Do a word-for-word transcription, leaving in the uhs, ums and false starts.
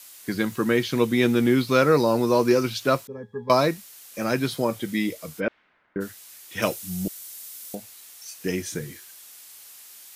because information will be in the newsletter along with all the other stuff that I provide. And I just want to be a better leader to help more stay safe.